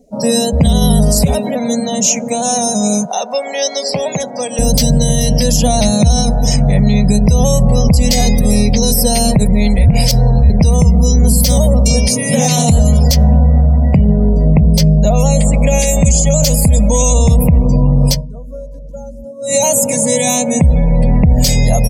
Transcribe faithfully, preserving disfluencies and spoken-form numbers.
Ты одна с каплями на щеках, обо мне напомнят полеты на этажах. Я не готов был терять твои глаза, как меня готов был, но снова потерять. Давай сыграем еще раз в любовь, но в этот раз давай я с козырями. Я